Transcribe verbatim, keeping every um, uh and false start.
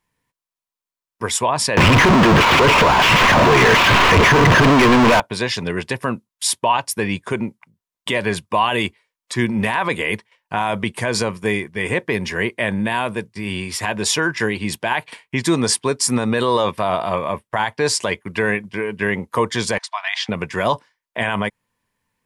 Brossoit said he couldn't do the split the last couple of years. They couldn't, couldn't get into that position. There was different spots that he couldn't get his body to navigate uh, because of the, the hip injury. And now that he's had the surgery, he's back. He's doing the splits in the middle of uh, of practice, like during during coach's explanation of a drill. And I'm like,